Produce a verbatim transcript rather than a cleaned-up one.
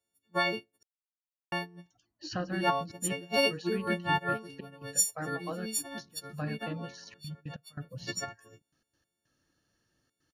Sutherland's papers were so that he by explaining that pharmacology was just biochemistry with a purpose.